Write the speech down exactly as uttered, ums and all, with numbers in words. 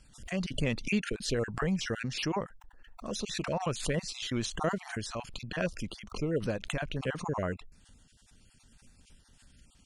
Auntie can't eat what Sarah brings her, I'm sure. Also, she'd almost fancy she was starving herself to death to keep clear of that Captain Everard.